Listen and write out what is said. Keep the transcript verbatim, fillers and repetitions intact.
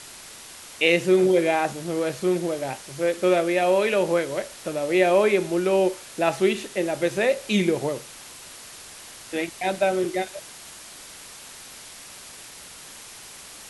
Es un juegazo, es un juegazo. Todavía hoy lo juego, ¿eh? Todavía hoy emulo la Switch en la P C y lo juego. Me encanta, me encanta.